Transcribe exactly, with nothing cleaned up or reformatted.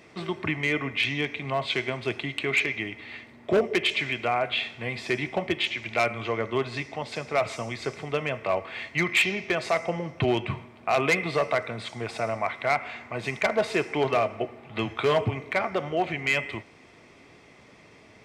do primeiro dia que nós chegamos aqui, que eu cheguei. Competitividade, né, inserir competitividade nos jogadores e concentração, isso é fundamental. E o time pensar como um todo, além dos atacantes começarem a marcar, mas em cada setor da, do campo, em cada movimento